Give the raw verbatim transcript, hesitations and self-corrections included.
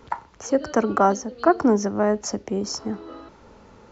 сектор газа как называется песня